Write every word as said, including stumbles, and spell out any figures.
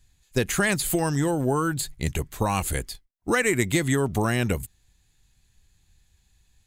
that transform your words into profit. Ready to give your brand a